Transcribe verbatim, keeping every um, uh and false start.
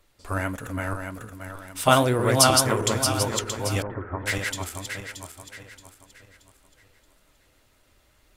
parameter, parameter, parameter. Finally, we're going to